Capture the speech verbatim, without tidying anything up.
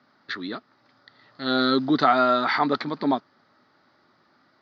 شويه. آه قوت حامضه كيما الطوماط